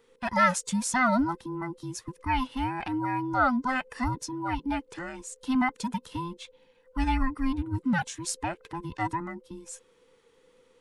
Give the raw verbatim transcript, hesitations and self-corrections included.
At last two solemn-looking monkeys with gray hair and wearing long black coats and white neckties came up to the cage, where they were greeted with much respect by the other monkeys.